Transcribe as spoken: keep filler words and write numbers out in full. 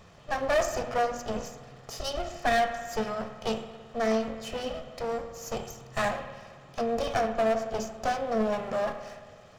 Number sequence is T five zero eight nine three two six I and date of birth is ten November